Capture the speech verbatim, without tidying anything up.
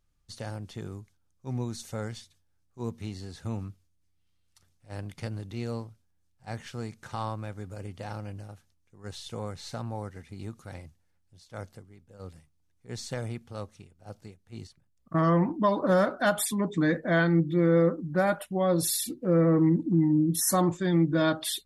It's down to who moves first, who appeases whom, and can the deal actually calm everybody down enough to restore some order to Ukraine and start the rebuilding. Here's Serhiy Plokhy about the appeasement. Um, well, uh, absolutely. And uh, that was um, something that